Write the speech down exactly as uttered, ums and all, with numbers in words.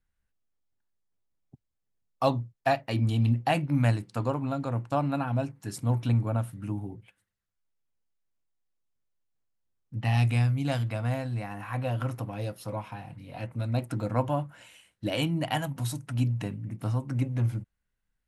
أج... أ- يعني من اجمل التجارب اللي انا جربتها ان انا عملت سنوركلينج وانا في بلو هول. ده جميلة جمال، يعني حاجة غير طبيعية بصراحة، يعني اتمناك تجربها، لان انا اتبسطت جدا اتبسطت جدا في